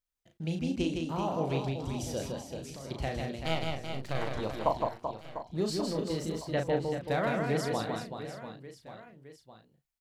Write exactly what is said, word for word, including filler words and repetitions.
Maybe they are already recent Italian and clarity of thought. We also notice that both Vera and Rizwan